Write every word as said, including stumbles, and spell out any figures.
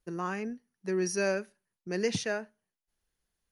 the line, the reserve, militia.